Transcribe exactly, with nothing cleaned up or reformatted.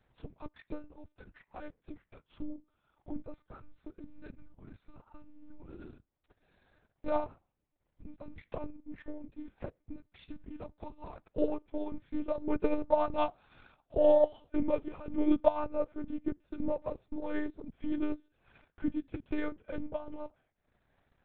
zum Abstellen auf den Schreibtisch dazu und das Ganze in Nenngröße H null. Ja, und dann standen schon die Fettnäpfchen wieder parat. O-Ton vieler Modellbahner. Och, immer die H null-Bahner, für die gibt's immer was Neues und vieles. Für die T T und N-Bahner